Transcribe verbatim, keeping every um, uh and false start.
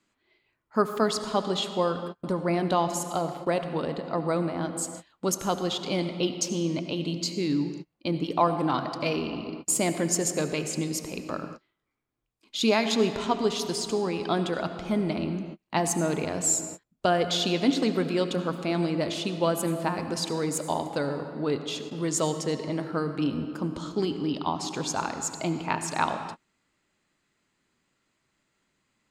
Her first published work, The Randolphs of Redwood, a Romance, was published in eighteen eighty-two in the Argonaut, a San Francisco-based newspaper. She actually published the story under a pen name, Asmodeus, but she eventually revealed to her family that she was in fact the story's author, which resulted in her being completely ostracized and cast out.